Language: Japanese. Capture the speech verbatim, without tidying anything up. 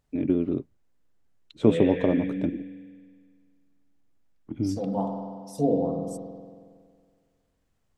ね、ルール。そうそうわからなくても。えうん。そう、まあ、そうなんです。